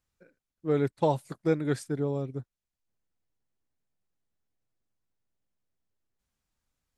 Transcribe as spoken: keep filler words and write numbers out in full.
Böyle tuhaflıklarını gösteriyorlardı.